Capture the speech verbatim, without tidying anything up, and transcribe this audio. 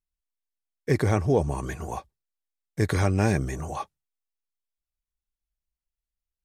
Eikö hän huomaa minua? Eikö hän näe minua?